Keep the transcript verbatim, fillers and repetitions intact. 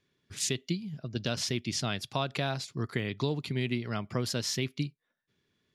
fifty of the Dust Safety Science podcast. We're creating a global community around process safety.